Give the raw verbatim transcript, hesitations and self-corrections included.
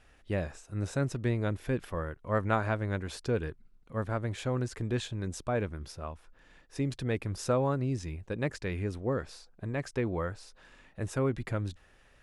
Yes, and the sense of being unfit for it, or of not having understood it, or of having shown his condition in spite of himself, seems to make him so uneasy that next day he is worse, and next day worse, and so he becomes